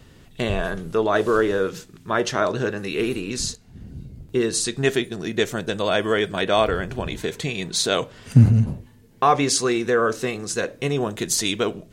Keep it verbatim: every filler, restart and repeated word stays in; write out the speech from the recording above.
And the library of my childhood in the eighties is significantly different than the library of my daughter in twenty fifteen. So mm-hmm. obviously there are things that anyone could see, but